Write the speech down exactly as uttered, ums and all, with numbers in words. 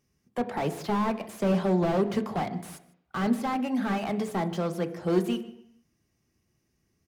The price tag? Say hello to Quince. I'm snagging high-end essentials like cozy